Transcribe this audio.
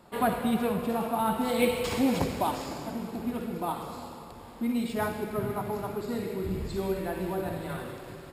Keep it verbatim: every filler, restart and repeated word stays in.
Partito, non ce la fate e boom, basta, un pochino più basso. Quindi c'è anche proprio una, una questione di posizione da riguadagnare.